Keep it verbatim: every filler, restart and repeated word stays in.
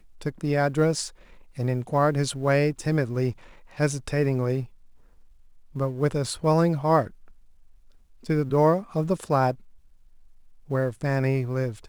took the address, and inquired his way timidly, hesitatingly, but with a swelling heart, to the door of the flat where Fanny lived.